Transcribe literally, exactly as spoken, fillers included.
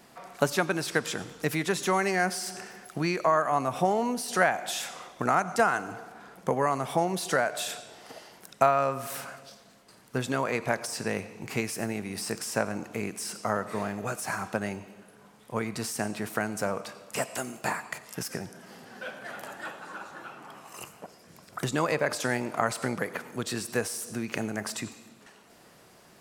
Let's jump into Scripture. If you're just joining us, we are on the home stretch. We're not done, but we're on the home stretch of, there's no Apex today, in case any of you six, seven, eights are going, what's happening? Or you just send your friends out, get them back. Just kidding. There's no Apex during our spring break, which is this the weekend, the next two.